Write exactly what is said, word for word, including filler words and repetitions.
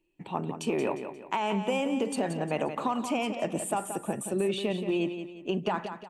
upon material, and then determine the metal content of the subsequent solution with inductive